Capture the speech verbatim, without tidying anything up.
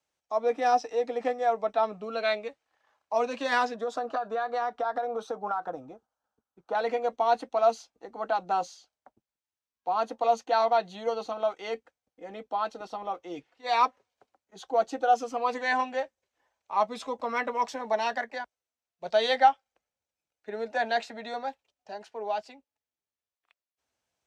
अब देखिए यहाँ से एक लिखेंगे और बटा में दो लगाएंगे और देखिए यहाँ से जो संख्या दिया गया है क्या करेंगे, उससे गुणा करेंगे। क्या लिखेंगे, पाँच प्लस एक बटा दस, पाँच प्लस क्या होगा जीरो दशमलव एक यानी पाँच दशमलव एक। ये आप इसको अच्छी तरह से समझ गए होंगे। आप इसको कमेंट बॉक्स में बना करके बताइएगा। फिर मिलते हैं नेक्स्ट वीडियो में। Thanks for watching.